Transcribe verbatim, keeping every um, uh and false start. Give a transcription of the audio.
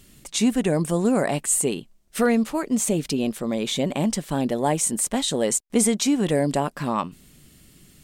Juvederm Volure X C. For important safety information and to find a licensed specialist, visit Juvederm dot com.